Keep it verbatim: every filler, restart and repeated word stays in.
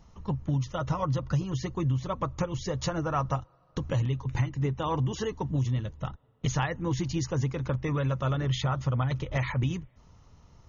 को पूजता था और जब कहीं उसे कोई दूसरा पत्थर उससे अच्छा नजर आता तो पहले को फेंक देता और दूसरे को पूजने लगता। इस आयत में उसी चीज का जिक्र करते हुए अल्लाह ताला ने इरशाद फरमाया कि ए हबीब,